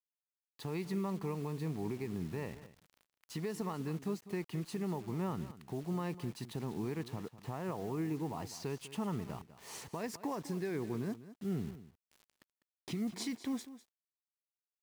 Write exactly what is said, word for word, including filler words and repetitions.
저희 집만 그런 건지는 모르겠는데 집에서 만든 토스트에 김치를 먹으면 고구마의 김치처럼 의외로 잘, 잘 어울리고 맛있어요. 추천합니다. 맛있을 것 같은데요, 요거는? 음. 김치 토스트